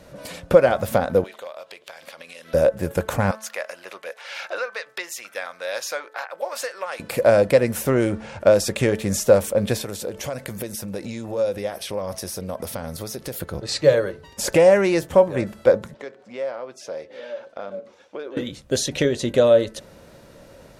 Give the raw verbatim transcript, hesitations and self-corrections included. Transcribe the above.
Put out the fact that we've got a big band coming in, the, the, the crowds get a little bit a little bit busy down there. So uh, what was it like uh, getting through uh, security and stuff and just sort of trying to convince them that you were the actual artists and not the fans? Was it difficult? It's scary. Scary is probably yeah. good. Yeah, I would say. Yeah. Um, the, the security guy